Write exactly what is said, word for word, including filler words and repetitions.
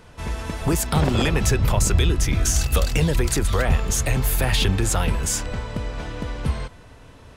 With unlimited possibilities for innovative brands and fashion designers.